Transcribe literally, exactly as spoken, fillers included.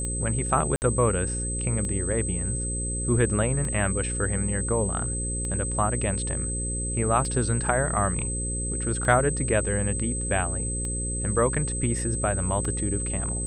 when he fought with Obodas, king of the Arabians, who had lain in ambush for him near Golan, and a plot against him, he lost his entire army, which was crowded together in a deep valley, and broken to pieces by the multitude of camels.